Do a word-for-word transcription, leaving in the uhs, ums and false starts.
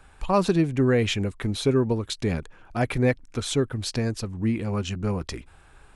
Positive duration of considerable extent, I connect the circumstance of re-eligibility.